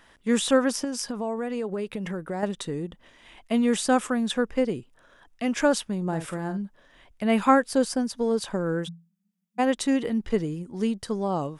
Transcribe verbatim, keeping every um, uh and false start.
Your services have already awakened her gratitude, and your sufferings her pity. And trust me, my friend, in a heart so sensible as hers, gratitude and pity lead to love,